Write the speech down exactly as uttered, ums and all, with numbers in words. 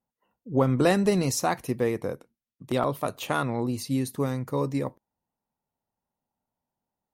When blending is activated, the alpha channel is used to encode the operator.